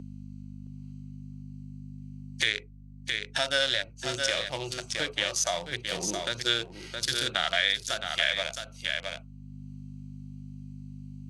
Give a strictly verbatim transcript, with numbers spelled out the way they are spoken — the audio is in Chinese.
对对，它的两只脚通常会比较少，会比较少，但是就是拿来站起来吧，站起来吧。